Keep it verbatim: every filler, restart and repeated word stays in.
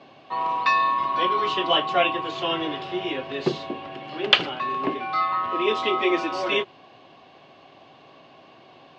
Maybe we should like try to get the song in the key of this wind time. And, we can, and the interesting thing is that Steve.